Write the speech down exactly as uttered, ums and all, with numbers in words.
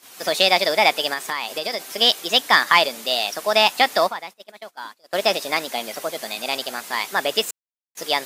そう、シェーダーちょっと裏でやっていきます。はい。で、ちょっと次、移籍官入るんで、そこで、ちょっとオファー出していきましょうか。ちょっと取りたい選手何人かいるんで、そこちょっとね、狙いに行きます。はい。まあ、ベティス、次やん